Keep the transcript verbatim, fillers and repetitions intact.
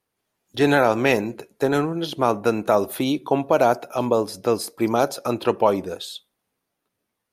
Generalment tenen un esmalt dental fi comparat amb el dels primats antropoides.